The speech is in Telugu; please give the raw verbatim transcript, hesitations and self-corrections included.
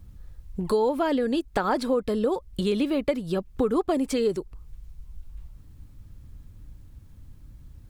గోవాలోని తాజ్ హోటల్లో ఎలివేటర్ ఎప్పుడూ పనిచేయదు.